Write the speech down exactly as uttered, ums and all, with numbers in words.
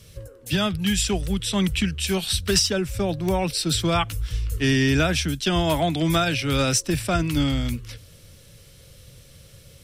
Bienvenue sur Route Sound Culture spécial Third World ce soir. Et là, je tiens à rendre hommage à Stéphane... Euh,